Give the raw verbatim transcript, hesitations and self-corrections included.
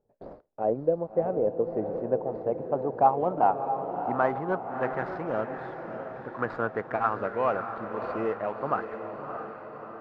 ainda é uma ferramenta, ou seja, você ainda consegue fazer o carro andar. Imagina daqui a cem anos, você está começando a ter carros agora que você é automático.